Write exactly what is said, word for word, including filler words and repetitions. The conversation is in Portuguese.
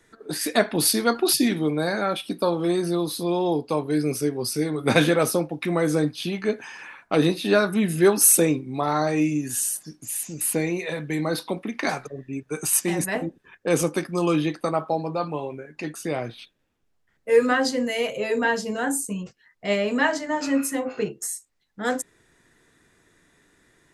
Se é possível, é possível, né. Acho que talvez eu sou, talvez não sei você, da geração um pouquinho mais antiga, a gente já viveu sem, mas s sem é bem mais complicado a vida, sem É ver sem essa tecnologia que está na palma da mão, né. O que que você acha? Eu imaginei eu imagino assim, eh, imagina a gente sem o Pix. Antes